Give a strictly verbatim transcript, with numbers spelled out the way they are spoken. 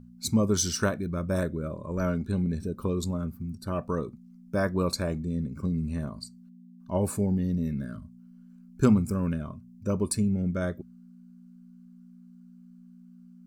Smothers distracted by Bagwell, allowing Pillman to hit a clothesline from the top rope. Bagwell tagged in and cleaning house. All four men in now. Pillman thrown out. Double team on Bagwell.